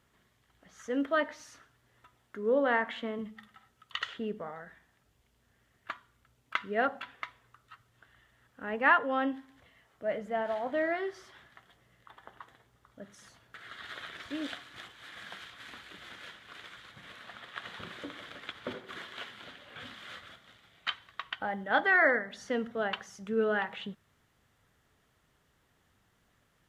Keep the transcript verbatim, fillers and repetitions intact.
a simplex dual action T-bar. Yep, I got one, but is that all there is? Let's see. Another simplex dual action.